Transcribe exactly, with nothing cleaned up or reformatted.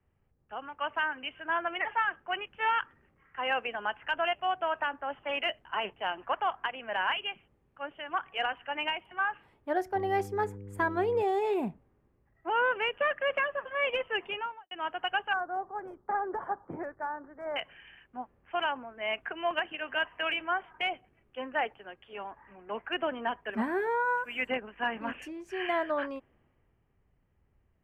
ともこさん、リスナーの皆さん、こんにちは。火曜日の街角レポートを担当している愛ちゃんこと有村愛です。今週もよろしくお願いします。よろしくお願いします。寒いね。もうめちゃくちゃ寒いです。昨日までの暖かさはどこに行ったんだっていう感じで、もう空もね、雲が広がっておりまして、現在地の気温もうろくどになっております。冬でございます。いちじなのに